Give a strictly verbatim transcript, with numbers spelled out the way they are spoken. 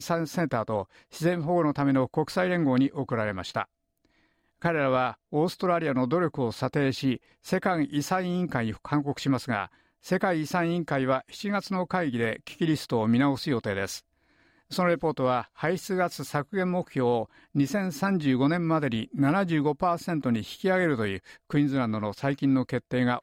センターと自然保護のための国際連合に贈られました。彼らはオーストラリアの努力を査定し、世界遺産委員会に勧告しますが、世界遺産委員会はしちがつの会議で危機リストを見直す予定です。そのレポートは排出ガス削減目標をにせんさんじゅうごねんまでに ななじゅうごパーセント に引き上げるというクイーンズランドの最近の決定が